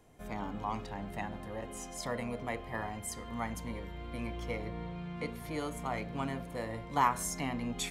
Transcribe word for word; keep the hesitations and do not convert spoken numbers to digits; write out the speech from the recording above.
Fan, longtime fan of the Ritz, starting with my parents. It reminds me of being a kid. It feels like one of the last standing